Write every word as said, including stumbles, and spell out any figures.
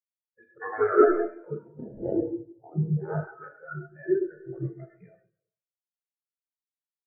el programa de colocación.